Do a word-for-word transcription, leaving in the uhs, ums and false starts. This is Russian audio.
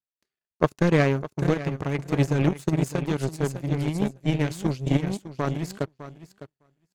Повторяю, в этом проекте резолюции не содержится обвинений или осуждений в адрес